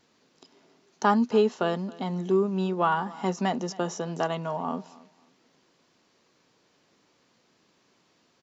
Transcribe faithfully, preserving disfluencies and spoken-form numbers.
Tan Paey Fern and Lou Mee Wah has met this person that I know of